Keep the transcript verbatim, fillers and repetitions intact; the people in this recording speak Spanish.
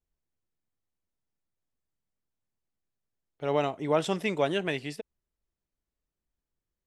Pero bueno, igual son cinco años, me dijiste.